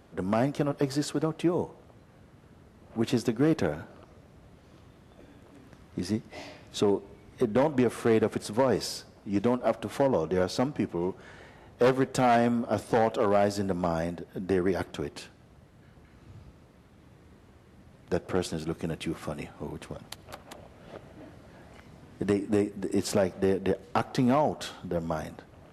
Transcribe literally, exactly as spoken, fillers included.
The mind cannot exist without you. Which is the greater? You see? So it, don't be afraid of its voice. You don't have to follow. There are some people, every time a thought arises in the mind, they react to it. That person is looking at you funny. Oh, which one? They, they, it's like they're, they're acting out their mind.